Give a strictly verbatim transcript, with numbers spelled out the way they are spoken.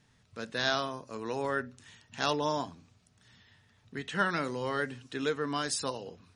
But thou, O Lord, how long? Return, O Lord, deliver my soul.